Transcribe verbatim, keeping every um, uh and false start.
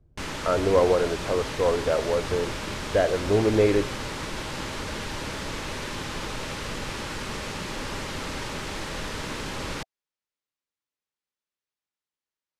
I knew I wanted to tell a story that wasn't, that illuminated